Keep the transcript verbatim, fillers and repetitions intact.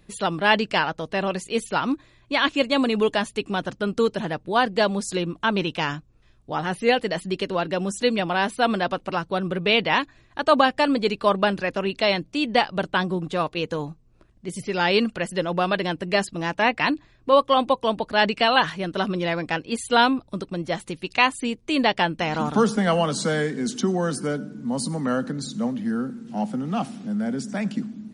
Islam radikal atau teroris Islam yang akhirnya menimbulkan stigma tertentu terhadap warga Muslim Amerika. Walhasil, tidak sedikit warga Muslim yang merasa mendapat perlakuan berbeda atau bahkan menjadi korban retorika yang tidak bertanggung jawab itu. Di sisi lain, Presiden Obama dengan tegas mengatakan bahwa kelompok-kelompok radikal lah yang telah menyelewengkan Islam untuk menjustifikasi tindakan teror. The first thing I want to say is two words that Muslim Americans don't hear often enough, and that is thank you.